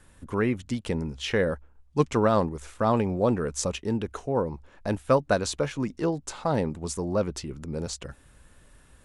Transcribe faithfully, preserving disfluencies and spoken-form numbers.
The grave deacon in the chair looked around with frowning wonder at such indecorum, and felt that especially ill-timed was the levity of the minister.